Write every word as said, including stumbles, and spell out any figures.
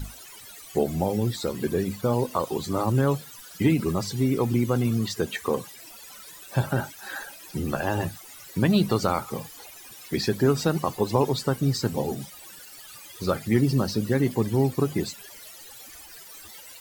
Pomalu jsem vydejchal a oznámil, že jdu na svý oblíbený místečko. Haha, ne, není to záchod. Vysvětlil jsem a pozval ostatní sebou. Za chvíli jsme seděli po dvou proti